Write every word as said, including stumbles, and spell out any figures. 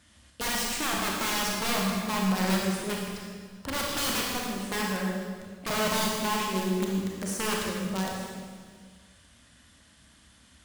It is true that I was born upon my lover's link, but I came because of family, and will not naturally lead a solitary life.